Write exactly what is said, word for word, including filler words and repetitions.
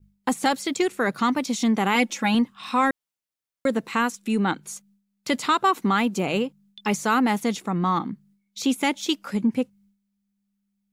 a substitute for a competition that I had trained hard for the past few months. To top off my day, I saw a message from Mom. She said she couldn't pick